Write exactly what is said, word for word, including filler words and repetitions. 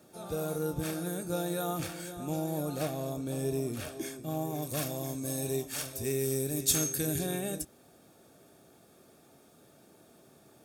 दर बिन गया मौला मेरे आगा मेरे तेरे चक है।